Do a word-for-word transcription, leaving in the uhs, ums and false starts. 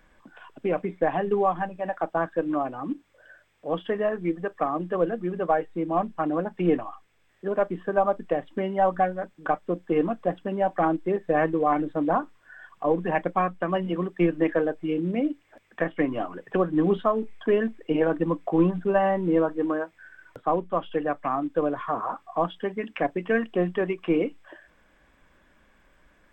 අපි අපි සැහැල්ලු වාහන ගැන කතා කරනවා නම් ඕස්ට්‍රේලියාවේ විවිධ ප්‍රාන්තවල විවිධ වයස් සීමාවන් පනවලා තියෙනවා. ඒකට අපි ඉස්සෙල්ලාම අපි ටැස්මේනියාව ගත්තොත් එහෙම ටැස්මේනියා ප්‍රාන්තයේ සැහැල්ලු වාහන සඳහා අවුරුදු හැට පහක් තමයි ඒගොල්ලෝ තීරණය කරලා තියෙන්නේ ටැස්මේනියාවල. ඒකට නිව් සවුත් වේල්ස්, ඒ වගේම ක්වීන්ස්ලෑන්ඩ්, ඒ වගේම සවුත් ඕස්ට්‍රේලියා ප්‍රාන්තවල හා ඕස්ට්‍රේලියන් කැපිටල් ටෙරිටරි එකේ